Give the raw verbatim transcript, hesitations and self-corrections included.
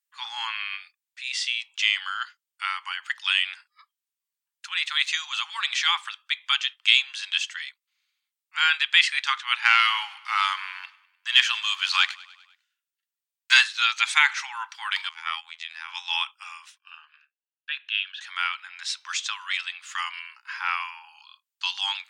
on P C Gamer uh, by Rick Lane. twenty twenty-two was a warning shot for the big-budget games industry. And it basically talked about how um, the initial move is like the, the, the factual reporting of how we didn't have a lot of um, big games come out, and this we're still reeling from how the long